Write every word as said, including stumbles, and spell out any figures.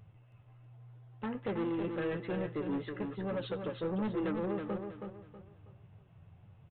Anche delle riparazioni tedesche furono sotto forma di lavoro forzoso.